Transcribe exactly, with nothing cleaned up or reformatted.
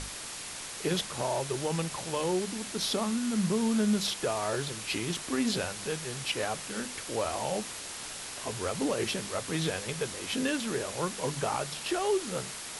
is called The Woman Clothed with the Sun, the Moon, and the Stars, and she's presented in chapter twelve of Revelation, representing the nation Israel, or, or God's chosen.